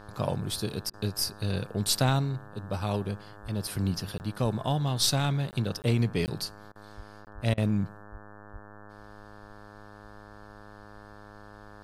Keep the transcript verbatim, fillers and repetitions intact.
komen. Dus de, het, het uh, ontstaan, het behouden en het vernietigen. Die komen allemaal samen in dat ene beeld. En